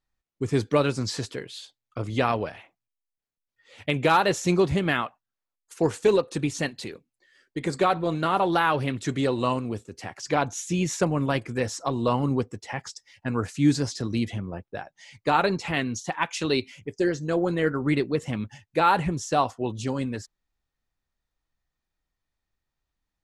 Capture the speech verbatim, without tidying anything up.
with his brothers and sisters of Yahweh. And God has singled him out for Philip to be sent to, because God will not allow him to be alone with the text. God sees someone like this alone with the text and refuses to leave him like that. God intends to actually, if there is no one there to read it with him, God himself will join this